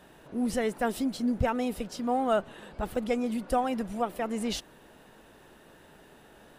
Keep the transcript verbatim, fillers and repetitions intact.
Où c'est un film qui nous permet effectivement euh, parfois de gagner du temps et de pouvoir faire des échanges.